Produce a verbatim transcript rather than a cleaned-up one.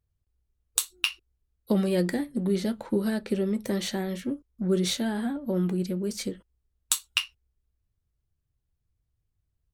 Omuyaga nigwija kuhuha kiromita nshanju buri shaaha omu bwire bw'ekiro.